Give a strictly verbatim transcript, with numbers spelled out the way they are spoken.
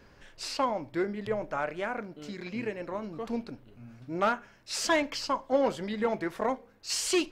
cent deux millions d'ariary ny tirelire ny androany ny tontony na cinq cent onze millions de francs si